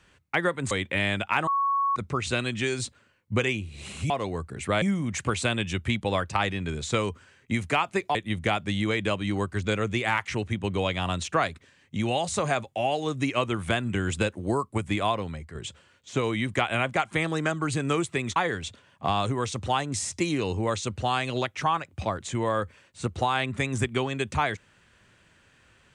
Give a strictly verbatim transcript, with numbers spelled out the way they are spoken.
I grew up in Detroit, and I don't know the percentages, but a huge auto workers, right? Huge percentage of people are tied into this. So you've got the you've got the U A W workers that are the actual people going on on strike. You also have all of the other vendors that work with the automakers. So you've got, and I've got family members in those things, tires, uh, who are supplying steel, who are supplying electronic parts, who are supplying things that go into tires.